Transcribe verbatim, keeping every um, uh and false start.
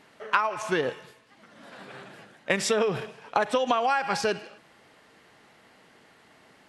outfit. And so I told my wife, I said,